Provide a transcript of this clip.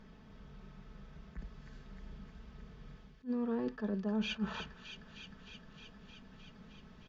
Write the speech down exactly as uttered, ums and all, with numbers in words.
нурай кардашов